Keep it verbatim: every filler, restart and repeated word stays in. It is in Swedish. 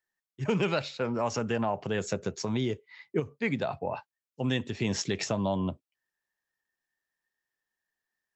i universum, alltså D N A på det sättet som vi är uppbyggda på. Om det inte finns liksom någon